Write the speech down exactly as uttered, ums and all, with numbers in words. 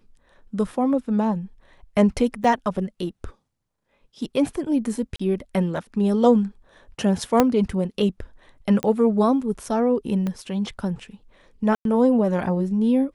the form of a man, and take that of an ape. He instantly disappeared and left me alone, transformed into an ape, and overwhelmed with sorrow in a strange country, not knowing whether I was near